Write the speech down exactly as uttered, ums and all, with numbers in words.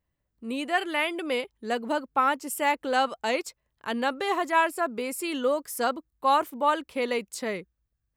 नीदरलैंडमे लगभग पाँच सए क्लब अछि आ नब्बे हजार सँ बेसी लोकसभ कॉर्फबॉल खेलैत छै।